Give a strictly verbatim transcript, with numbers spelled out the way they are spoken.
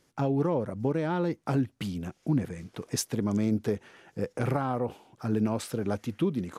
Aurora boreale alpina, un evento estremamente eh, raro alle nostre latitudini,